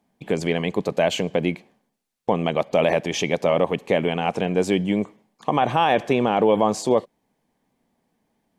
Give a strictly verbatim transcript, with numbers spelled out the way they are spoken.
Mi közvéleménykutatásunk pedig pont megadta a lehetőséget arra, hogy kellően átrendeződjünk. Ha már há er témáról van szó,